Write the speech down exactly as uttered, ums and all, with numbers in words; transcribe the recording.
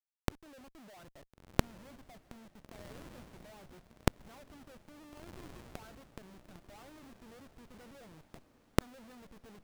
Isso é muito borda. No dia de pacientes extremamente idosos, já aconteceu muitos estados como São Paulo no primeiro pico da doença. Estamos vendo que